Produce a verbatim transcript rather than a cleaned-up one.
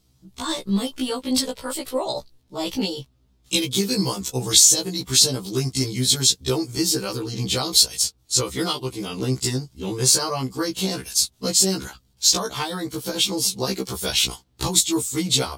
but might be open to the perfect role, like me. In a given month, over seventy percent of LinkedIn users don't visit other leading job sites. So if you're not looking on LinkedIn, you'll miss out on great candidates, like Sandra. Start hiring professionals like a professional. Post your free job